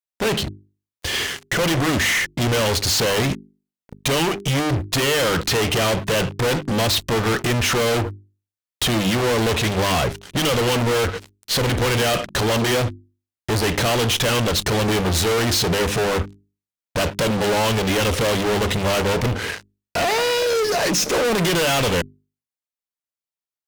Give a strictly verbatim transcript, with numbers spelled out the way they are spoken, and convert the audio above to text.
Thank you. Cody Bruch emails to say, don't you dare take out that Brent Musburger intro to You Are Looking Live. You know, the one where somebody pointed out Columbia is a college town. That's Columbia, Missouri, so therefore that doesn't belong in the N F L You Are Looking Live Open. I, I still want to get it out of there.